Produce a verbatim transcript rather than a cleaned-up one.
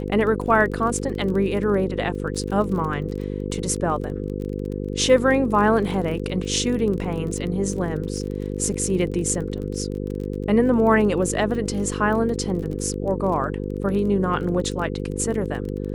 and it required constant and reiterated efforts of mind to dispel them. Shivering, violent headache, and shooting pains in his limbs succeeded these symptoms, and in the morning it was evident to his Highland attendants or guard, for he knew not in which light to consider them,